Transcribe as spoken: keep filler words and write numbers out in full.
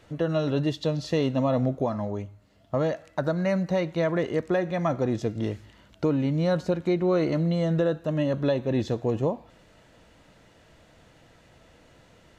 Internal resistance છે એ તમારે મૂકવાનો હોય. હવે આ તમને એમ થાય કે આપણે એપ્લાય કેમાં કરી શકીએ, તો લિનિયર સર્કિટ હોય એમની અંદર જ તમે એપ્લાય કરી શકો છો.